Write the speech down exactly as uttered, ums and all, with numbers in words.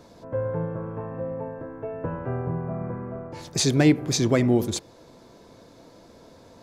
This is, made, this is way more than